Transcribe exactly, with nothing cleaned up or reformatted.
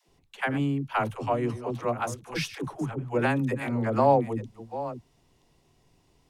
کمی پرتوهای خود را از پشت کوه بلند انقلاب و